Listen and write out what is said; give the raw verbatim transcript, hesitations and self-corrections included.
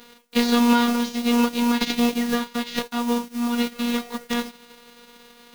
izo mpano zirimo imashini zafasha abo muri iyo koperative